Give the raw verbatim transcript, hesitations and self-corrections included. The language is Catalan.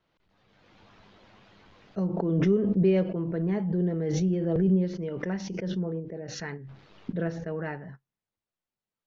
El conjunt ve acompanyat d'una masia de línies neoclàssiques molt interessant, restaurada.